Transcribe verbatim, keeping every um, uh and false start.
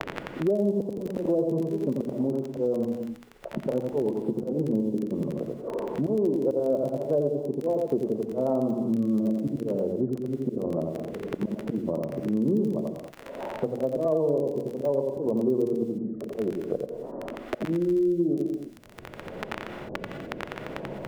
Я не согласен с этим, потому что такого капитализма не много. Мы оказались в ситуации, когда дискредитирована мотива феминизма пострадало в целом левое политическое правительство. И